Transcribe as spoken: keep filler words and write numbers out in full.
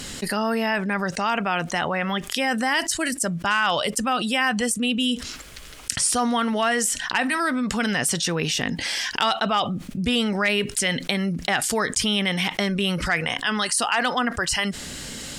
Like, oh yeah, I've never thought about it that way. I'm like, yeah, that's what it's about. It's about, yeah, this maybe someone was, I've never been put in that situation uh, about being raped and, and at fourteen and, and being pregnant. I'm like, so I don't want to pretend